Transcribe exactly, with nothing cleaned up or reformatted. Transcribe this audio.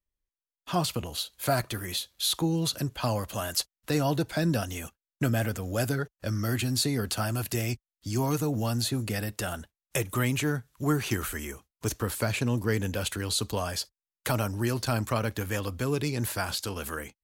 Hospitals, factories, schools, and power plants, they all depend on you. No matter the weather, emergency, or time of day, you're the ones who get it done. At Grainger, we're here for you with professional-grade industrial supplies. Count on real-time product availability and fast delivery.